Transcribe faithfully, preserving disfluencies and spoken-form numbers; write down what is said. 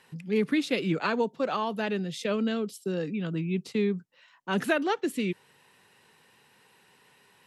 We appreciate you. I will put all that in the show notes, the, you know, the YouTube, because uh, I'd love to see